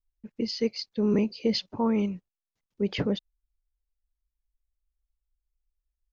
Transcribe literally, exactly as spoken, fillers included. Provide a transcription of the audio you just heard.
physics to make his point, which was